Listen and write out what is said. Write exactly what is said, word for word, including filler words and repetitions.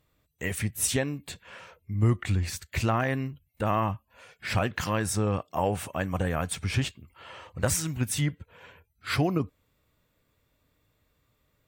effizient, möglichst klein, da Schaltkreise auf ein Material zu beschichten. Und das ist im Prinzip schon eine